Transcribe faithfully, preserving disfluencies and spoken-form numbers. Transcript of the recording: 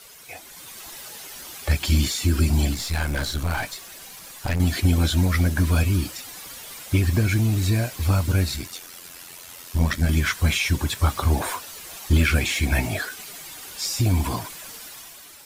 Такие силы нельзя назвать, о них невозможно говорить, их даже нельзя вообразить. Можно лишь пощупать покров, лежащий на них, символ.